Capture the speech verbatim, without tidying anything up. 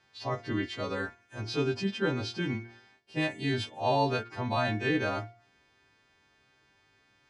talk to each other. And so the teacher and the student can't use all that combined data